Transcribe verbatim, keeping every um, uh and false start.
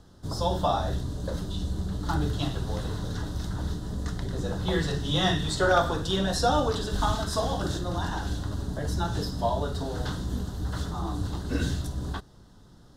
sulfide, which you kind of can't avoid it because it appears at the end. You start off with D M S O, which is a common solvent in the lab. Right? It's not this volatile um,